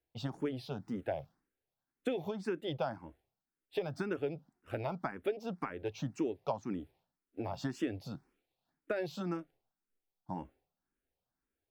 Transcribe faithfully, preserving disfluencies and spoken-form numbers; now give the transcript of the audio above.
一些灰色地带。这个灰色地带哈，现在真的很很难百分之百的去做，告诉你哪些限制。但是呢，哦，